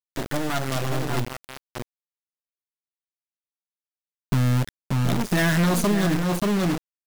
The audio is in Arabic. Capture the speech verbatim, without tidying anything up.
احنا وصلنا وصلنا